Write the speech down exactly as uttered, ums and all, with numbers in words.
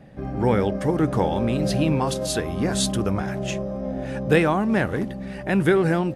Royal protocol means he must say yes to the match. They are married, and Wilhelm